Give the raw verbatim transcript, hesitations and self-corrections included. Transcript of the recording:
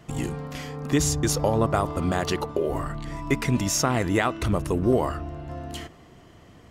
you. This is all about the magic ore. It can decide the outcome of the war.